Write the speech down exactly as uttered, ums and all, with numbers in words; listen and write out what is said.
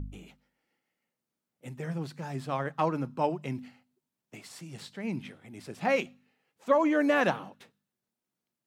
And there those guys are out in the boat, and they see a stranger. And he says, hey, throw your net out.